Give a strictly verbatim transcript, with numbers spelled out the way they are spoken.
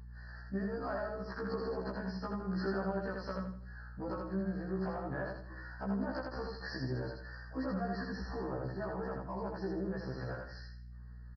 Birinin ayağının sıkıntısı ortopedistten bulgusuyla yapacaksan bu da dümdüz yürü falan der. Ya bunlar da çok sıkıntı gider. Hocam ben size soru verdim. Ya hocam Allah bize iyi meslek vermiş.